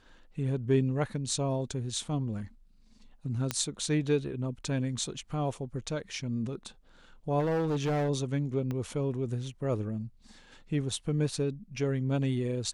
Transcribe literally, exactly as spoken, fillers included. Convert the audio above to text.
he had been reconciled to his family, and had succeeded in obtaining such powerful protection that, while all the jails of England were filled with his brethren, he was permitted during many years